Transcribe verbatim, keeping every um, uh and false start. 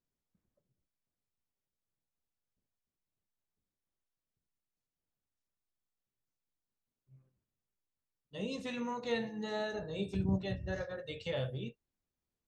नई फिल्मों के अंदर नई फिल्मों के अंदर अगर देखे अभी,